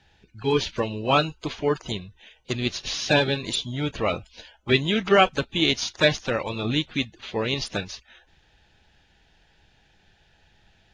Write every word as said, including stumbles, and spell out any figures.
goes from one to fourteen, in which seven is neutral. When you drop the pH tester on a liquid, for instance,